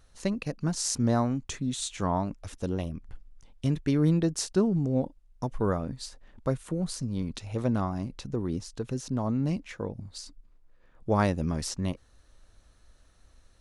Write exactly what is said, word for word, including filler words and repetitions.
think it must smell too strong of the lamp, and be rendered still more operose by forcing you to have an eye to the rest of his non-naturals. Why the most nat